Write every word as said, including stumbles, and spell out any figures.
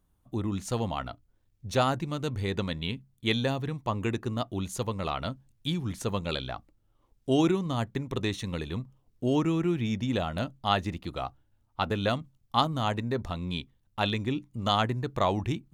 ഒരു ഉത്സവമാണ്. ജാതിമതഭേദമന്യേ എല്ലാവരും പങ്കെടുക്കുന്ന ഉത്സവങ്ങളാണ് ഈ ഉത്സവങ്ങളെല്ലാം. ഓരോ നാട്ടിൻപ്രദേശങ്ങളിലും ഓരോരോ രീതിയിലാണ് ആചരിക്കുക. അതെല്ലാം ആ നാടിൻ്റെ ഭംഗി അല്ലെങ്കിൽ നാടിൻ്റെ പ്രൗഢി